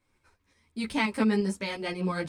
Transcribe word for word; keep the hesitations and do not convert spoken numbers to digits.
You can't come in this band anymore.